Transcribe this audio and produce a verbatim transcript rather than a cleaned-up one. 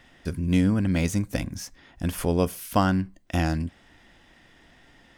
of new and amazing things, and full of fun and